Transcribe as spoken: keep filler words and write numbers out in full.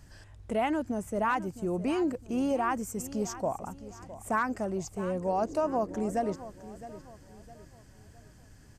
Trenutno se radi tubing i radi se ski škola. Sankalište je gotovo, klizalište